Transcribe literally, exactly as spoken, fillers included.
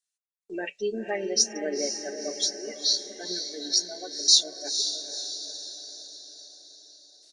Martin va enllestir la lletra amb pocs tirs i van enregistrar la cançó ràpidament.